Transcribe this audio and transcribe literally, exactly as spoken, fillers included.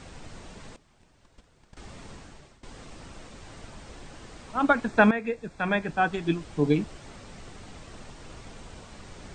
हाँ, बट समय के समय के साथ ये विलुप्त हो गई।